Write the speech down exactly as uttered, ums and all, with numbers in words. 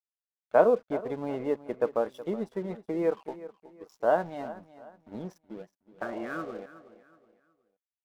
Короткие прямые ветки топорщились у них кверху, и сами они низкие, корявые.